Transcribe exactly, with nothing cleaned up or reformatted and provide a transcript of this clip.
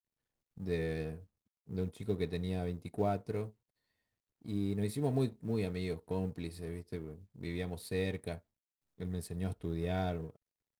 de, de un chico que tenía veinticuatro y nos hicimos muy, muy amigos, cómplices, ¿viste? Vivíamos cerca, él me enseñó a estudiar,